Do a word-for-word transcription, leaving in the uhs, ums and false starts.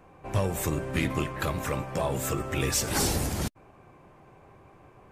Powerful people come from powerful places.